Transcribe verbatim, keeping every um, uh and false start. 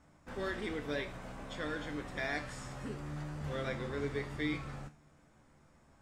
He would like charge him with tax or like a really big fee.